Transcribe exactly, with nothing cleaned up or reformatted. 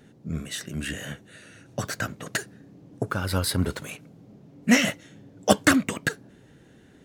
Myslím, že odtamtud. Ukázal jsem do tmy. Ne, odtamtud.